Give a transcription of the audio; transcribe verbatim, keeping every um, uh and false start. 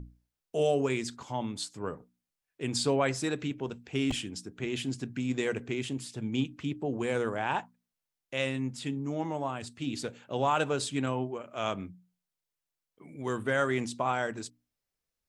always comes through. And so I say to people, the patience, the patience to be there, the patience to meet people where they're at, and to normalize peace. A, a lot of us, you know, um, we're very inspired. This